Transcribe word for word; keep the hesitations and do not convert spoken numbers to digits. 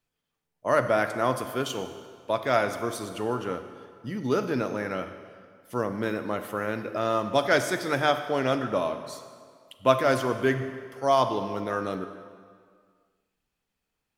All right, Bax, now it's official. Buckeyes versus Georgia. You lived in Atlanta for a minute, my friend. Um, Buckeyes six and a half point underdogs. Buckeyes are a big problem when they're an under.